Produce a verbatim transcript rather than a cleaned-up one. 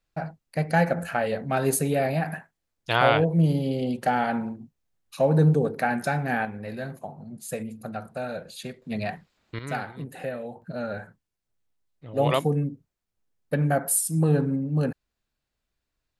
ใกล้ๆกับไทยอ่ะมาเลเซียเนี้ยอ่เขาามีการเขาดึงดูดการจ้างงานในเรื่องของเซมิคอนดักเตอร์ชิปอย่างเงี้ยอืจาก ม Intel เออโอ้โหแล้วลงทุนเป็นแบบหมื่นหมื่น